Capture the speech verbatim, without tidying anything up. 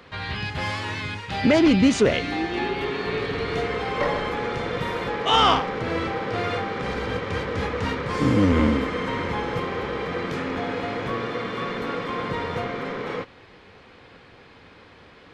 Maybe this way. Ah! Hmm.